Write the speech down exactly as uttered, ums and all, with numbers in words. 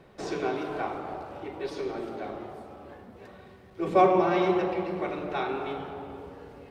Personalità e personalità. Lo fa ormai da più di quaranta anni.